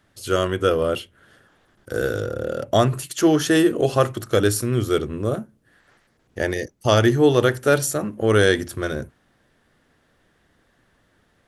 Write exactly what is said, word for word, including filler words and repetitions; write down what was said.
Cami de var. Ee, Antik çoğu şey o Harput Kalesi'nin üzerinde. Yani tarihi olarak dersen oraya gitmeni.